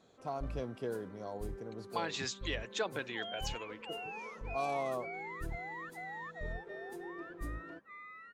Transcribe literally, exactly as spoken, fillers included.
Tom Kim carried me all week, and it was great. Why don't you just, yeah, jump into your bets for the week? Uh,